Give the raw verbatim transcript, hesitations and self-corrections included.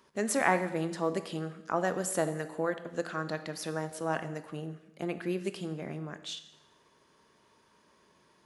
Then Sir Agravaine told the king all that was said in the court of the conduct of Sir Launcelot and the queen, and it grieved the king very much.